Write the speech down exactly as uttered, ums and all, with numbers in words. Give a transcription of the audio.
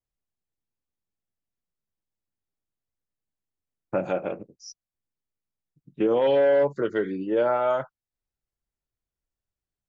Yo preferiría